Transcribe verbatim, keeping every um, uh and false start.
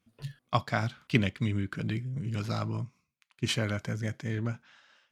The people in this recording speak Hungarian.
Akár. Kinek mi működik igazából kísérletezgetésben.